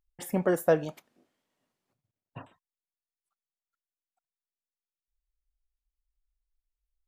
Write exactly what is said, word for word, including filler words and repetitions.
siempre está bien.